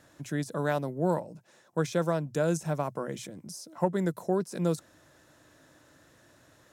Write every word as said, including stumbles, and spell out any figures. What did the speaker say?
countries around the world where Chevron does have operations, hoping the courts in those